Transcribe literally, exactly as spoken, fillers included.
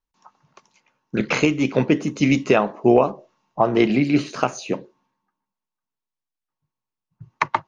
Le crédit compétitivité emploi en est l'illustration.